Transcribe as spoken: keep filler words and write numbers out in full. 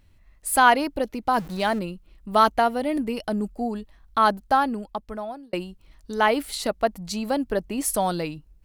ਸਾਰੇ ਪ੍ਰਤੀਭਾਗੀਆਂ ਨੇ ਵਾਤਾਵਰਣ ਦੇ ਅਨੁਕੂਲ ਆਦਤਾਂ ਨੂੰ ਅਪਣਾਉਣ ਲਈ ਲਾਈਫ ਸ਼ਪਥ ਜੀਵਨ ਪ੍ਰਤੀ ਸਹੁੰ ਲਈ।